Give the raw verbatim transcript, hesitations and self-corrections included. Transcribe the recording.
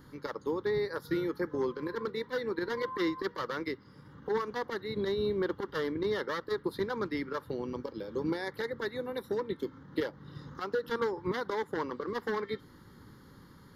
ਕਰ ਦੋ ਤੇ ਅਸੀਂ ਉੱਥੇ ਬੋਲ ਦਿੰਦੇ ਤੇ ਮਨਦੀਪ ਭਾਈ ਨੂੰ ਦੇ ਦਾਂਗੇ, ਪੇਜ ਤੇ ਪਾ ਦਾਂਗੇ। ਉਹ ਆਂਦਾ ਭਾਜੀ ਨਹੀਂ ਮੇਰੇ ਕੋਲ ਟਾਈਮ ਨਹੀਂ ਹੈਗਾ ਤੇ ਤੁਸੀਂ ਨਾ ਮਨਦੀਪ ਦਾ ਫੋਨ ਨੰਬਰ ਲੈ ਲਓ। ਮੈਂ ਆਖਿਆ ਕਿ ਭਾਜੀ ਉਹਨਾਂ ਨੇ ਫੋਨ ਨਹੀਂ ਚੁੱਕਿਆ। ਆਂਦੇ ਚਲੋ ਮੈਂ ਦੋ ਫੋਨ ਨੰਬਰ, ਮੈਂ ਫੋਨ ਕੀਤਾ